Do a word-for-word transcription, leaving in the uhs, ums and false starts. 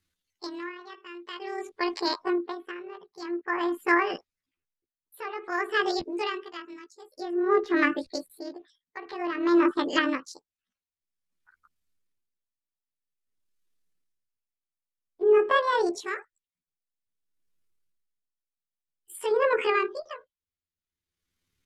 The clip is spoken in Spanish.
que no haya tanta luz, porque empezando el tiempo de sol, solo puedo salir durante las noches y es mucho más difícil porque dura menos en la noche. No te había dicho, soy una mujer vampiro.